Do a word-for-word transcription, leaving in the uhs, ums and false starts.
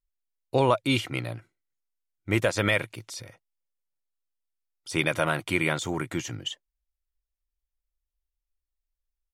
Olla ihminen. Mitä se merkitsee? Siinä tämän kirjan suuri kysymys.